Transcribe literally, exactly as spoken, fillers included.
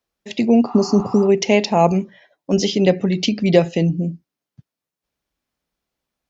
Beschäftigung müssen Priorität haben und sich in der Politik wiederfinden.